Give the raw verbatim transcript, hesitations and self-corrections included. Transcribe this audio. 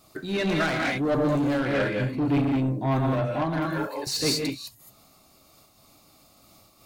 Ian Wright grew up in the area, including on the Monarch Estate.